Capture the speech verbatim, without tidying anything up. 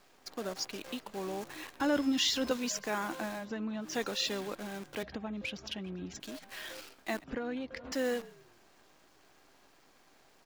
skłodowskiej i Kulu, ale również środowiska zajmującego się projektowaniem przestrzeni miejskich. Projekt